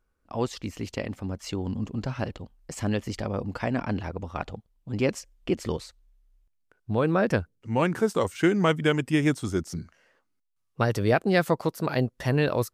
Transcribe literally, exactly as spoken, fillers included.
ausschließlich der Information und Unterhaltung. Es handelt sich dabei um keine Anlageberatung. Und jetzt geht's los. Moin Malte. Moin Christoph, schön mal wieder mit dir hier zu sitzen. Malte, wir hatten ja vor kurzem ein Panel aus